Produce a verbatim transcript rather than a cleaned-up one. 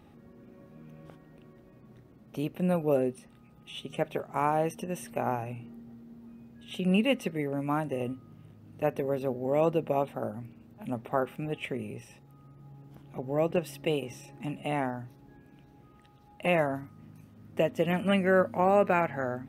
Deep in the woods, she kept her eyes to the sky. She needed to be reminded that there was a world above her and apart from the trees, a world of space and air, air that didn't linger all about her,